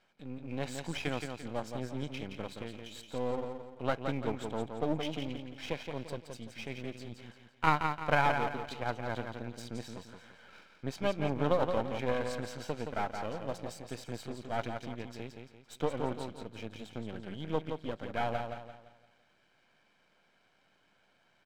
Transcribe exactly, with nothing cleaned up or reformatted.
neskušenosti vlastně s ničím, prostě s tou letting go, s tou pouštění všech koncepcí, všech věcí a právě tu přichází na řadu ten smysl. My jsme mluvili o tom, že smysl se vytrácel, vlastně ty smysly utvářející věci s tou evolucí, protože jsme měli to jídlo, pití a tak dále.